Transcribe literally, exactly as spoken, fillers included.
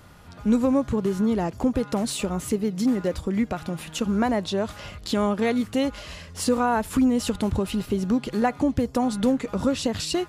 Nouveau mot pour désigner la compétence sur un C V digne d'être lu par ton futur manager qui en réalité sera fouiné sur ton profil Facebook. La compétence donc recherchée